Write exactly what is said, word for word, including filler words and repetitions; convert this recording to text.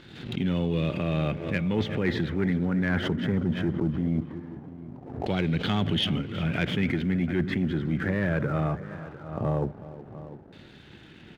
You know, uh, uh, at most places, winning one national championship would be quite an accomplishment. I, I think as many good teams as we've had, uh, uh,